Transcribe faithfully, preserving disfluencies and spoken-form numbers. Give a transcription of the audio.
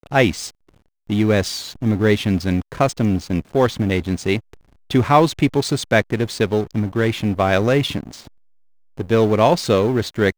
ICE, the U S Immigration and Customs Enforcement Agency, to house people suspected of civil immigration violations. The bill would also restrict